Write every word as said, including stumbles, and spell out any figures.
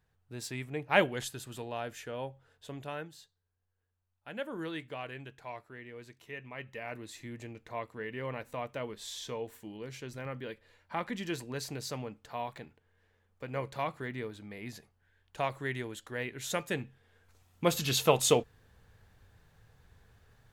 this evening. I wish this was a live show sometimes. I never really got into talk radio as a kid. My dad was huge into talk radio, and I thought that was so foolish. As then I'd be like, how could you just listen to someone talking? But no, talk radio is amazing. Talk radio is great. There's something, must have just felt so